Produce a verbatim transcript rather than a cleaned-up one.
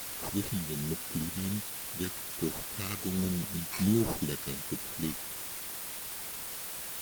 Zwischen den Mitgliedern wird durch Tagungen und Newsletter gepflegt.